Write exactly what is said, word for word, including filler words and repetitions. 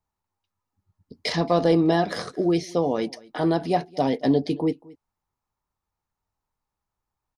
Cafodd ei merch wyth oed anafiadau yn y digwyddiad.